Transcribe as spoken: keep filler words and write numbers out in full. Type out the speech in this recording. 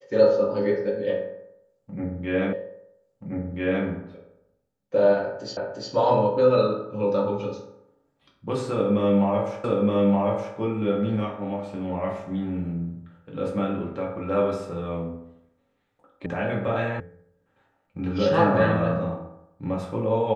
كتيرة بصراحة جدا يعني. جامد. جامد. انت تس- تسمعهم او كده ولا ولا ما تعرفهمش اصلا؟ بص، ما ما اعرفش ما ما اعرفش كل مين رحمة محسن، وما اعرفش مين الاسماء اللي قلتها كلها، بس آه، كنت عارف بقى يعني دلوقتي الشعب يعني عامة. انا مسحول اه